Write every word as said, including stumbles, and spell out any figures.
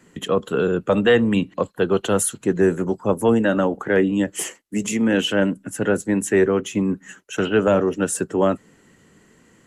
Od pandemii, od tego czasu, kiedy wybuchła wojna na Ukrainie, widzimy, że coraz więcej rodzin przeżywa różne sytuacje